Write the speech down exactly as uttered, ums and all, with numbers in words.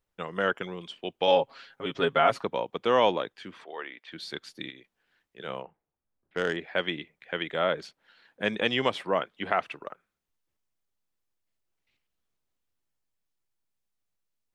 you know, American rules football and we play basketball, but they're all like two forty, two sixty, you know, very heavy, heavy guys. And and you must run. You have to run.